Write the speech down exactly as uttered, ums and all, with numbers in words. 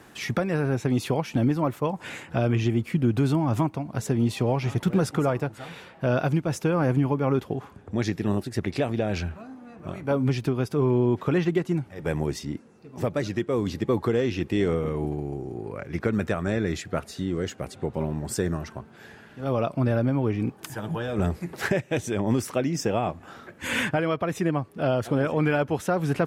Je suis pas né à Savigny-sur-Orge, je suis né à Maisons-Alfort, euh, mais j'ai vécu de deux ans à vingt ans à Savigny-sur-Orge. J'ai fait toute ma scolarité. Euh, avenue Pasteur et avenue Robert-Le-Trot. Moi, j'étais dans un truc qui s'appelait Claire-Village. Ah, oui, bah, moi, j'étais au, reste, au collège des Gâtines. Eh ben, moi aussi. Enfin, pas, j'étais pas au, j'étais pas au collège, j'étais euh, au, à l'école maternelle et je suis parti, ouais, je suis parti pour pendant mon C M un, je crois. Et ben voilà, on est à la même origine. C'est incroyable. Hein. En Australie, c'est rare. Allez, on va parler cinéma, euh, parce qu'on est, on est là pour ça. Vous êtes là